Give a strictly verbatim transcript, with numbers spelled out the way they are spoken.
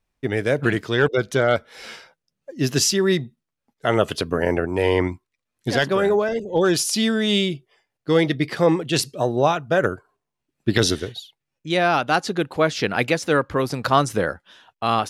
You made that pretty clear, but uh, is the Siri, I don't know if it's a brand or name, is That's that going brand. away? Or is Siri going to become just a lot better because of this? Yeah, that's a good question. I guess there are pros and cons there. Uh,